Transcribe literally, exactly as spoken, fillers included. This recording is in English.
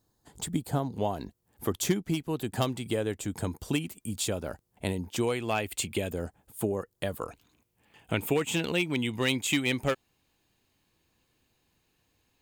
to become one, for two people to come together to complete each other and enjoy life together forever. Unfortunately, when you bring two imperfect